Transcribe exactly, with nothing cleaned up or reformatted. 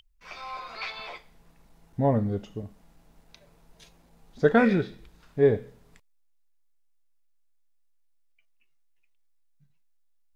Molim, dječko. Šta kažeš? E.